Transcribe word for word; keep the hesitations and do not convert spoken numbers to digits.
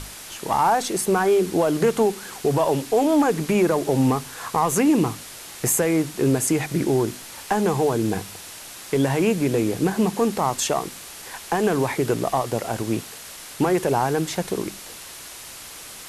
وعاش إسماعيل ووالدته وبقوا أمة كبيرة وأمة عظيمة. السيد المسيح بيقول أنا هو الماء اللي هيجي ليا مهما كنت عطشان، أنا الوحيد اللي أقدر أرويك، مية العالم مش هترويك.